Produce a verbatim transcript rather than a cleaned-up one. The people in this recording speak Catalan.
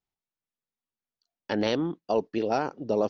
Anem al Pilar de la